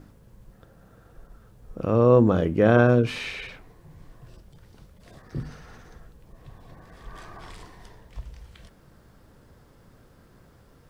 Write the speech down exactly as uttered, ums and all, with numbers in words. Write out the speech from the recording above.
Oh my gosh.